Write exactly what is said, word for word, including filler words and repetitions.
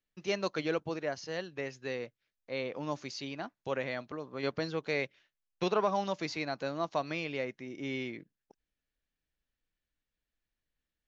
Entiendo que yo lo podría hacer desde eh, una oficina, por ejemplo. Yo pienso que tú trabajas en una oficina, tener una familia y, ti- y